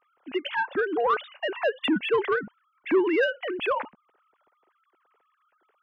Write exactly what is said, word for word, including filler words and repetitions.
is Catherine Morse and has two children, Julia and John.